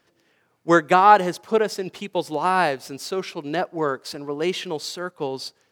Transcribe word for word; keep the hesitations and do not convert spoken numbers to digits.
where God has put us in people's lives and social networks and relational circles